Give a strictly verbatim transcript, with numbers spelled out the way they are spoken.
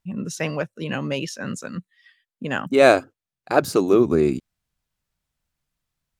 And the same with, you know, Masons and, you know. Yeah, absolutely.